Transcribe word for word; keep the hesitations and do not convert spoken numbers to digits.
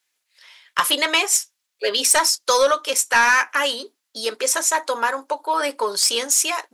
A fin de mes, revisas todo lo que está ahí y empiezas a tomar un poco de conciencia